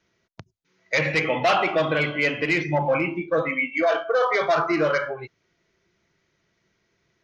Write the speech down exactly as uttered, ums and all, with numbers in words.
Este combate contra el clientelismo político dividió al propio Partido Republicano.